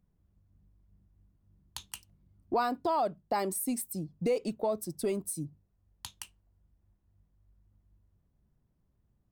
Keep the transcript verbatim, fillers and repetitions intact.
one third times sixty dey equal to twenty.